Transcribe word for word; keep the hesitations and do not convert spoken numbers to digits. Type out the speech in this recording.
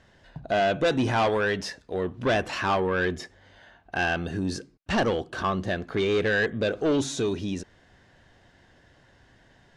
Uh, Bradley Howard, or Brett Howard, um, who's a pedal content creator, but also he's